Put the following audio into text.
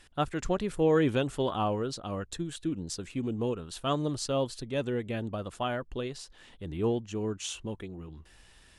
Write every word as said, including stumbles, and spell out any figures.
After twenty-four eventful hours, our two students of human motives found themselves together again by the fireplace in the Old George smoking room.